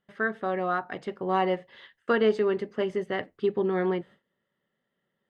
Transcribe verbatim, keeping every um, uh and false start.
for a photo op. I took a lot of footage. I went to places that people normally